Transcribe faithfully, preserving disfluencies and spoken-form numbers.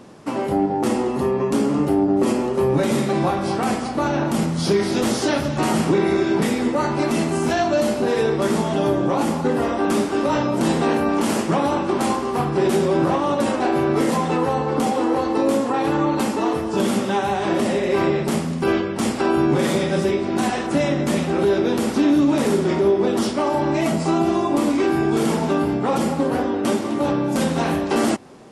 When the clock strikes five, six and seven, we'll be rocking seven. We're gonna rock around the clock tonight. Rock, rock, rock till rock it back. We're gonna rock, gonna rock around the clock tonight. When it's eight, nine, ten, and eleven, two, we'll be going strong and so will you. We're gonna rock around the clock tonight.